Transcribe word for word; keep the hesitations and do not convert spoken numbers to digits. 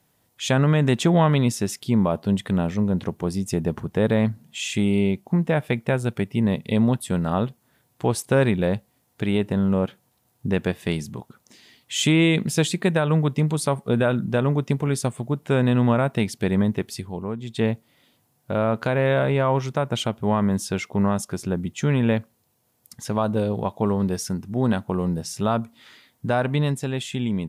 și anume de ce oamenii se schimbă atunci când ajung într-o poziție de putere și cum te afectează pe tine emoțional postările prietenilor de pe Facebook. Și să știi că de-a lungul, timpul s-au, de-a, de-a lungul timpului s-au făcut nenumărate experimente psihologice uh, care i-au ajutat așa pe oameni să-și cunoască slăbiciunile, să vadă acolo unde sunt buni, acolo unde slabi, dar bineînțeles și limitele.